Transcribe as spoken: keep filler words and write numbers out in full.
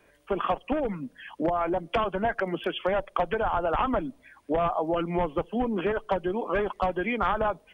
في الخرطوم ولم تعد هناك مستشفيات قادرة على العمل والموظفون غير قادرين على